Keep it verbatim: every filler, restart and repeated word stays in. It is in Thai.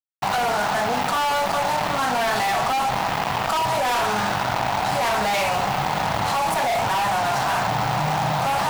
เอออันนี้ก็ก็เล่นมานานแล้วก็ก็พยายามพยายามแรงเท่าแสดงได้แล้วนะคะก็ถ้า